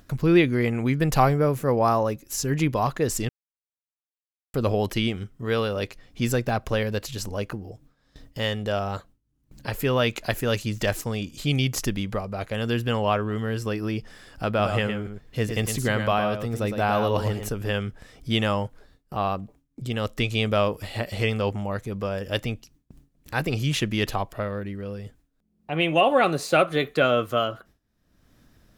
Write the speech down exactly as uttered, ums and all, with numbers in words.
Completely agree. And we've been talking about for a while, like Serge Ibaka is for the whole team, really. Like he's like that player that's just likable. And uh, I feel like I feel like he's definitely he needs to be brought back. I know there's been a lot of rumors lately about, about him, him, his, his Instagram, Instagram bio, things, things like, like that, that, little hints hint. of him, you know, uh, you know, thinking about h- hitting the open market. But I think I think he should be a top priority, really. I mean, while we're on the subject of uh,